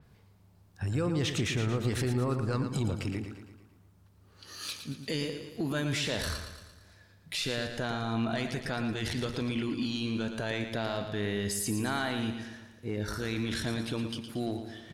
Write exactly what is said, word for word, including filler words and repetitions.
היום יש כישרונות יפים מאוד גם עם הכלים. ובהמשך, כשאתה היית כאן ביחידות המילואים ואתה היית בסיני אחרי מלחמת יום כיפור,